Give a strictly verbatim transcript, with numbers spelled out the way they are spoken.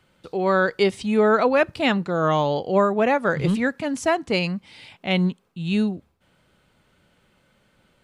or if you're a webcam girl or whatever, mm-hmm. if you're consenting and you